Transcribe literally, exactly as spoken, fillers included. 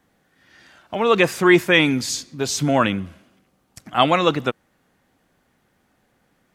I want to look at three things this morning. I want to look at the